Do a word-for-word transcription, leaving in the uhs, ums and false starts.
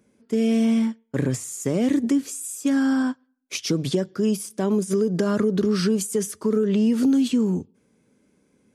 Те розсердився, щоб якийсь там злидар одружився з королівною?